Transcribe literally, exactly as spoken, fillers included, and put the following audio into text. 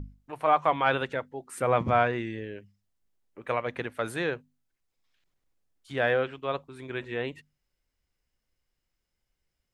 Vou falar com a Mari daqui a pouco se ela vai. O que ela vai querer fazer. Que aí eu ajudo ela com os ingredientes.